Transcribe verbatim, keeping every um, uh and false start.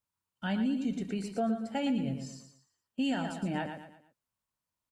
I need you to be spontaneous. He asked me out.